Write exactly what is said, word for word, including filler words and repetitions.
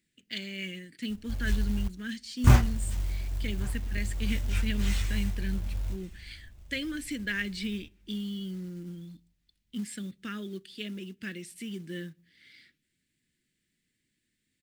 É, tem Portal de Domingos Martins, que aí você parece que você realmente está entrando, tipo... Tem uma cidade em, em São Paulo que é meio parecida.